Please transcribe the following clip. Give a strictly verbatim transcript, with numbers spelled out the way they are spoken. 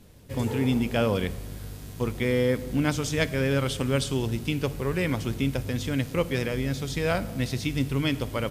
Construir indicadores, porque una sociedad que debe resolver sus distintos problemas, sus distintas tensiones propias de la vida en sociedad, necesita instrumentos para